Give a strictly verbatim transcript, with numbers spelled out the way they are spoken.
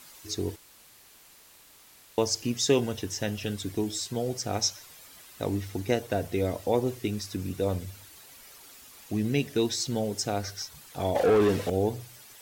to, of course, give so much attention to those small tasks that we forget that there are other things to be done. We make those small tasks our all in all,